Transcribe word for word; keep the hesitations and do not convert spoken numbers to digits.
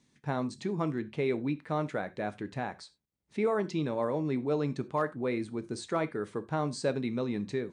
two hundred K a week contract after tax. Fiorentina are only willing to part ways with the striker for seventy million pounds too.